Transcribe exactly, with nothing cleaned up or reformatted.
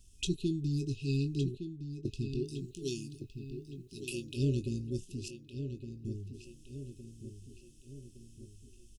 took him by the hand and took him by the table and prayed, and came down again with the